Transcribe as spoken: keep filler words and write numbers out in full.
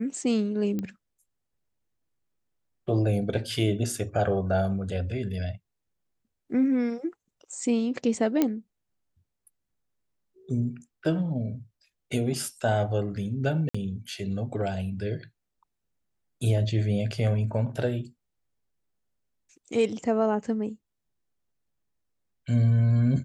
Sim, lembro. Tu lembra que ele separou da mulher dele, né? Uhum. Sim, fiquei sabendo. Então, eu estava lindamente no Grindr e adivinha quem eu encontrei? Ele tava lá também. Hum,